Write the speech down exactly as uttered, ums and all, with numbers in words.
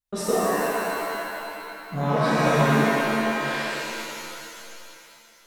اسطى ما اعرفش المعلومه دي.